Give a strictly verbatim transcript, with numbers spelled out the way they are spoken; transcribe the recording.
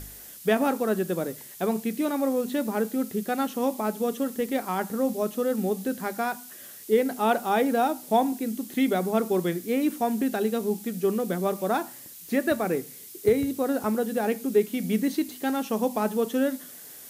ব্যবহার করা যেতে পারে। এবং তৃতীয় নম্বর বলছে ভারতীয় ঠিকানা সহ পাঁচ বছর থেকে আঠেরো বছরের মধ্যে থাকা এনআরআইরা ফর্ম কিন্তু থ্রি ব্যবহার করবেন। এই ফর্মটি তালিকাভুক্তির জন্য ব্যবহার করা যেতে পারে। এই পরে আমরা যদি আরেকটু দেখি, বিদেশি ঠিকানা সহ পাঁচ বছরের